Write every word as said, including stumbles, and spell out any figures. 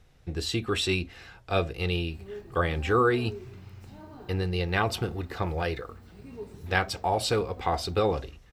the secrecy of any grand jury, and then the announcement would come later. That's also a possibility.